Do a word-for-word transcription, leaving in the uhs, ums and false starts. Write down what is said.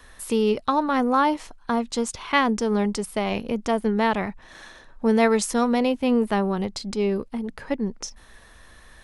See, all my life, I've just had to learn to say it doesn't matter when there were so many things I wanted to do and couldn't.